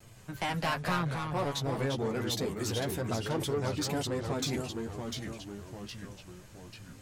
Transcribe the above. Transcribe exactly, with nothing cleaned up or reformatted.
F M dot com. Products more available in every state. Visit F M dot com to learn how discounts may apply to you.